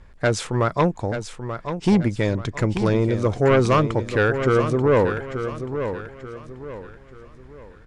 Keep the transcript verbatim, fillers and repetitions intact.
As for my uncle, As for my uncle he began to complain of the horizontal character of the road.